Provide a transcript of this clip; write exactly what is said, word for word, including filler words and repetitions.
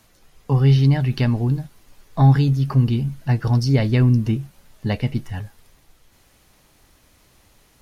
Originaire du Cameroun, Henri Dikongué a grandi à Yaoundé, la capitale.